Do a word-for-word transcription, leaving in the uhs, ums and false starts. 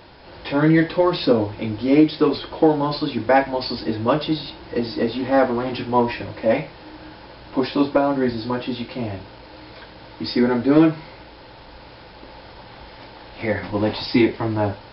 Turn your torso. Engage those core muscles, your back muscles, as much as, as, as you have a range of motion, okay? Push those boundaries as much as you can. You see what I'm doing? Here, we'll let you see it from the